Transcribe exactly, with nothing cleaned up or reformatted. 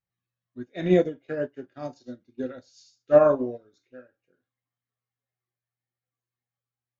with any other character consonant to get a Star Wars character.